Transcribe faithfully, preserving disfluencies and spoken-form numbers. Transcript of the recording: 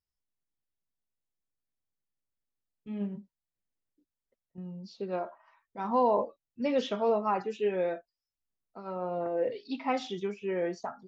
嗯。嗯，是的。然后那个时候的话，就是呃，一开始就是想着